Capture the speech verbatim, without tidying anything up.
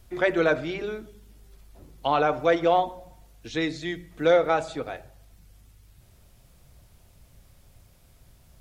Près de la ville, en la voyant, Jésus pleura sur elle.